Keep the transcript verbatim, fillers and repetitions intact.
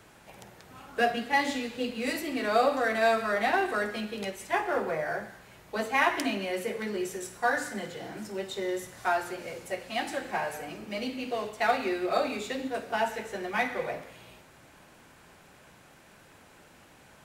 But because you keep using it over and over and over, thinking it's Tupperware, what's happening is it releases carcinogens, which is causing, it's a cancer causing. Many people tell you, oh, you shouldn't put plastics in the microwave.